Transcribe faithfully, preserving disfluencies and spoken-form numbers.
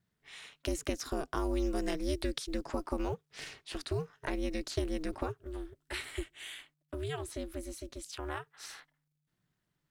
Qu'est-ce qu'être un ou une bonne alliée? De qui, de quoi, comment? Surtout, allié de qui, allié de quoi? Bon. Oui, on s'est posé ces questions-là.